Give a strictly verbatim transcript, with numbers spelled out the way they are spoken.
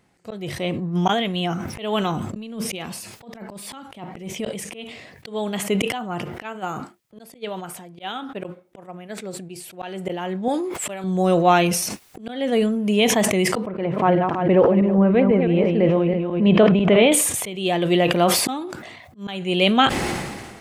Pues dije, madre mía. Pero bueno, minucias. Otra cosa que aprecio es que tuvo una estética marcada. No se lleva más allá, pero por lo menos los visuales del álbum fueron muy guays. No le doy un diez a este disco porque le falta, pero un nueve de diez le doy. Mi top tres sería Love You Like a Love Song, My Dilemma